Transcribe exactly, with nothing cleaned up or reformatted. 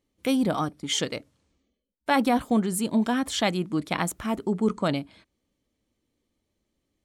غیر عادی شده. و اگر خونریزی اونقدر شدید بود که از پد عبور کنه